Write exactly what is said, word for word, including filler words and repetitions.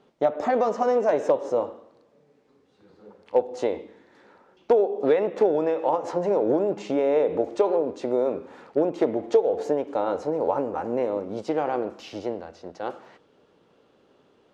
야, 팔 번 선행사 있어 없어? 없지. 또 when to on에 어, 선생님 on 뒤에 목적은 지금 on 뒤에 목적 없으니까 선생님 완 맞네요. 이 지랄하면 뒤진다 진짜.